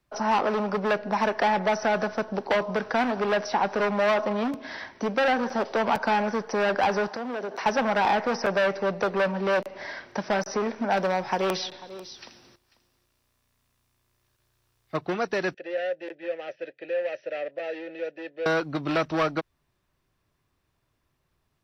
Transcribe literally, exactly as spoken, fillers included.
صحاق لي مقبلة بحر كهبة صادفت بقوات بركان وقلت شعترو مواطنين تبلا تتحطهم أكانت التواق عزوتهم لتتحزم رائعات وسدايت ودق لهم الليل تفاصيل من آدم بحريش حكومة إريتريا دي بيوم عصر كلي وعصر أربعة يونيو دي بقبلة وقب